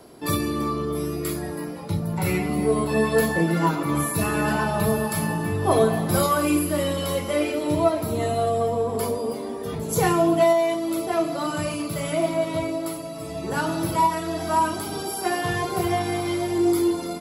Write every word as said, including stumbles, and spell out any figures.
Em vô tình làm sao hồn tôi giờ đây úa nhiều, trong đêm theo gọi tên lòng đang vắng.